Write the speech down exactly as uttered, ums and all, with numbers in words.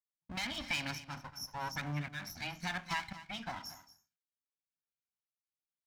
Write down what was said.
Many famous public schools and universities have a pack of beagles.